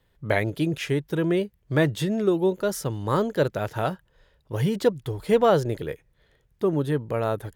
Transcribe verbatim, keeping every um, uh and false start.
Banking क्षेत्र में मैं जिन लोगों का सम्मान करता था वही जब धोखेबाज निकले तो मुझे बड़ा धक्का लगा।